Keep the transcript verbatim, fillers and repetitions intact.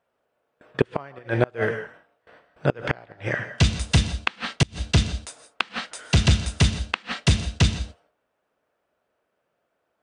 defined in another another pattern here.